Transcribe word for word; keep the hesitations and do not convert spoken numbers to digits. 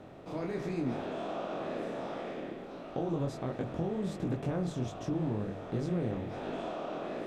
All of us are opposed to the cancer's tumor, Israel.